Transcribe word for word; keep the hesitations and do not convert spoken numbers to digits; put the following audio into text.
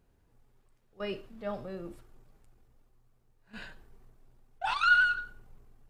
Wait, don't move.